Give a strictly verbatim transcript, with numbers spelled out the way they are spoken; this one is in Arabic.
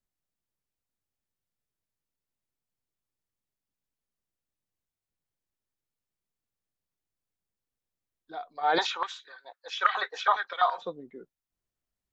لا معلش، بص يعني اشرح لي اشرح لي بطريقه ابسط من كده.